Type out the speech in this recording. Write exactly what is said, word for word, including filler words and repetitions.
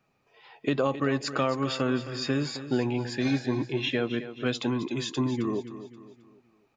It operates cargo services linking cities in Asia with Western and Eastern Europe.